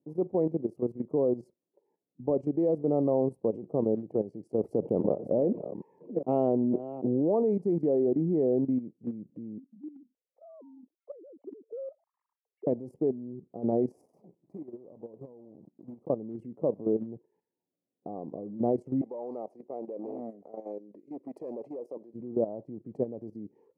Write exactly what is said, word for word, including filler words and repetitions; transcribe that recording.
the point of this was because Budget Day has been announced, budget coming the twenty-sixth of September, right? Um, and uh, one of the things you're already hearing, the, the, the trying to spin a nice tale about how the economy is recovering, um, a nice rebound after the pandemic, mm. and he'll pretend that he has something to do with that. He'll pretend that is the